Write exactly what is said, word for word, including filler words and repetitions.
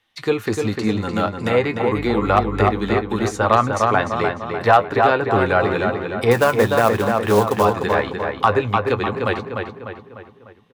Surgical ഫെസിലിറ്റിയിൽ നിന്ന് നേരെ കുറുകെയുള്ള തെരുവിലെ ഒരു സെറാമിക്സ് പ്ലാന്റിലെ രാത്രികാല തൊഴിലാളികളിൽ ഏതാണ്ട് എല്ലാവരും രോഗബാധിതരായി. അതിൽ മിക്കവരും മരിച്ചു.